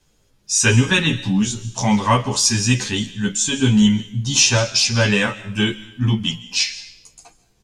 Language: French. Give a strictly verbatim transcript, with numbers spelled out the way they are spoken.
Sa nouvelle épouse prendra pour ses écrits le pseudonyme d'Isha Schwaller de Lubitsch.